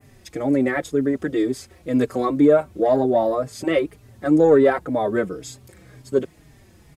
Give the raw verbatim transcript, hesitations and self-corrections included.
which can only naturally reproduce in the Columbia, Walla Walla, Snake, and Lower Yakima rivers. So the